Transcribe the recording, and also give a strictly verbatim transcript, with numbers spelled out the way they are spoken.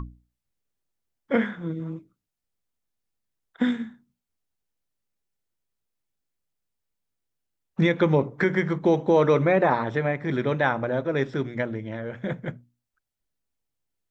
เนี่ยก็บอกคือคือคือกลัวกลัวโดนแม่ด่าใช่ไหมคือหรือโดนด่ามาแล้วก็เลยซึมกันหรือไง